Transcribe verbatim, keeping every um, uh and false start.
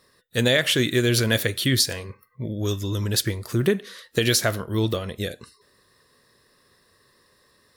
And they actually, there's an F A Q saying, will the Luminous be included? They just haven't ruled on it yet.